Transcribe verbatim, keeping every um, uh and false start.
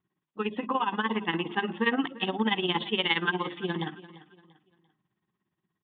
Goizeko hamarretan izan zen egunari hasiera emango ziona.